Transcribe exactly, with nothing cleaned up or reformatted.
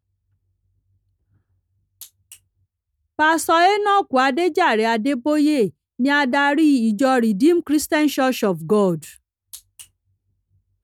Pásítọ̀ Enoch Adéjàre Adébóyè ni adarí ìjọ Redeemed Christian Church of God.